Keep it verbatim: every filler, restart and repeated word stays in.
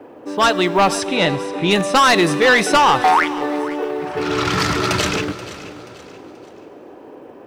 Slightly rough skin, the inside is very soft.